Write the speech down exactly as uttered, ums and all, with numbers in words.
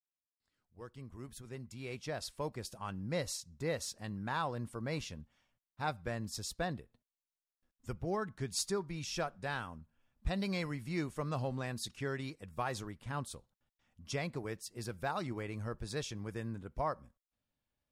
Working groups within D H S focused on mis, dis, and malinformation have been suspended. The board could still be shut down pending a review from the Homeland Security Advisory Council. Jankowicz is evaluating her position within the department.